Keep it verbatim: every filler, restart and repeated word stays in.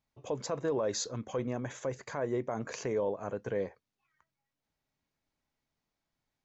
Pontarddulais yn poeni am effaith cau ei banc lleol ar y dref.